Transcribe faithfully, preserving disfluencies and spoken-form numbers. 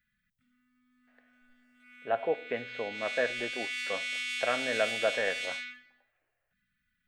La coppia, insomma, perde tutto, tranne la nuda terra.